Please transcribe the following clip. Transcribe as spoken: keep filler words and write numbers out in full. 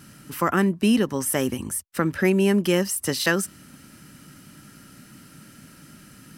for unbeatable savings, from premium gifts to shows.